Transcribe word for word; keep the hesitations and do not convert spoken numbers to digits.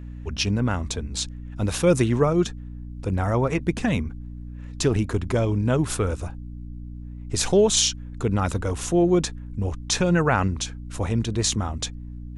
woods in the mountains, and the further he rode, the narrower it became, till he could go no further. His horse could neither go forward nor turn around for him to dismount,